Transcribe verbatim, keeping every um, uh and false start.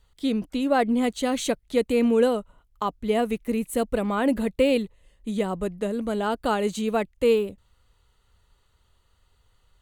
किंमती वाढण्याच्या शक्यतेमुळं आपल्या विक्रीचं प्रमाण घटेल याबद्दल मला काळजी वाटतेय.